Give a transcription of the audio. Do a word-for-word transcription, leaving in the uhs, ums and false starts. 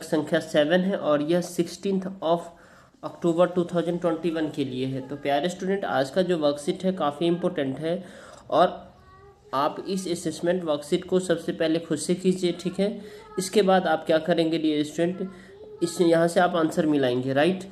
संख्या सेवन है और यह sixteenth of October two thousand twenty one के लिए है। तो प्यारे स्टूडेंट, आज का जो वर्कशीट है काफ़ी इम्पोर्टेंट है और आप इस असेसमेंट वर्कशीट को सबसे पहले खुद से कीजिए, ठीक है। इसके बाद आप क्या करेंगे डियर स्टूडेंट, इस यहाँ से आप आंसर मिलाएंगे, राइट।